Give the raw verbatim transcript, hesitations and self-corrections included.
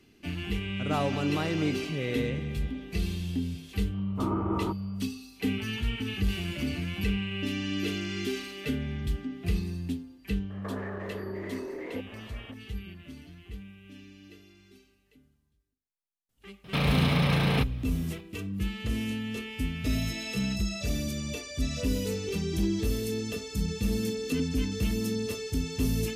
เรามันไม่มีเขต